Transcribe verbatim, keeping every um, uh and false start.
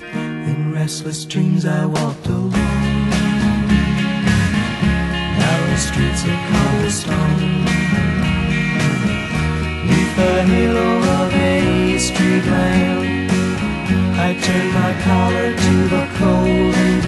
In restless dreams I walked alone, narrow streets of cobblestone, neath the halo of a street lamp, I turned my collar to the cold and